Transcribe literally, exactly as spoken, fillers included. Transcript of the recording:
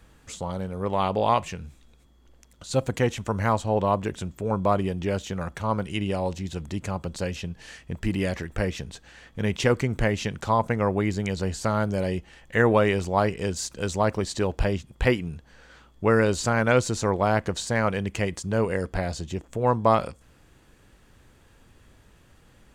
Saline, a reliable option. Suffocation from household objects and foreign body ingestion are common etiologies of decompensation in pediatric patients. In a choking patient, coughing or wheezing is a sign that a airway is, li- is, is likely still patent, whereas cyanosis or lack of sound indicates no air passage. If foreign body